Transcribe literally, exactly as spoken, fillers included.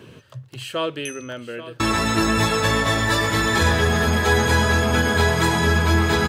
He shall be remembered.